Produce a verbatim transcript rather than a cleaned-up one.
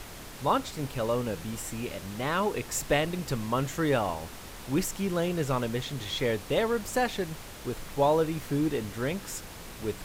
Launched in Kelowna, B C, and now expanding to Montreal, Whiskey Lane is on a mission to share their obsession with quality food and drinks